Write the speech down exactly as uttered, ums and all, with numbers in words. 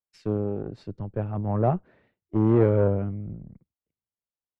ce ce tempérament-là et hem